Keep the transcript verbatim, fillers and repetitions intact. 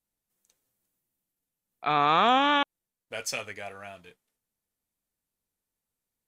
Ah. Uh... That's how they got around it.